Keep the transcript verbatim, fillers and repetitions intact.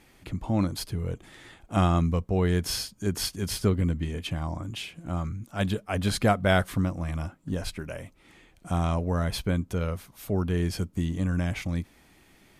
components to it. Um, but boy, it's it's it's still going to be a challenge. Um, I, ju- I just got back from Atlanta yesterday, uh, where I spent uh, four days at the International